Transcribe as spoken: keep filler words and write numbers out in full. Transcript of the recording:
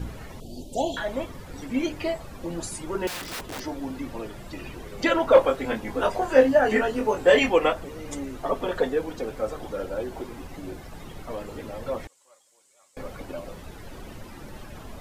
uhane ibike umusibone ejo bundi nkoregeje je nukafate nka ndiba nakuveri yayo urayibona ndayibona ariko reka ngiye gutya bataza kugaragara yuko ndibitiye abantu binanga bakagira ngo